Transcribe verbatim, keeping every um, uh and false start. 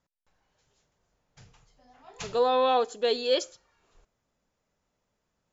голова у тебя есть